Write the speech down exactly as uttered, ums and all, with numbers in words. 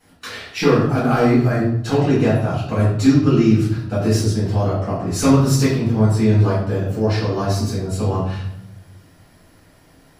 Sure, and I, I totally get that, but I do believe that this has been thought out properly. Some of the sticking points, Ian, like the foreshore licensing and so on,